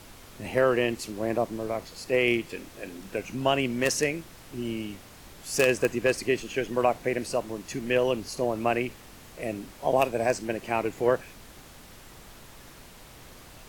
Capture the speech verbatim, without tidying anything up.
inheritance from Randolph Murdoch's estate, and, and there's money missing. He says that the investigation shows Murdoch paid himself more than two mil in stolen money, and a lot of that hasn't been accounted for.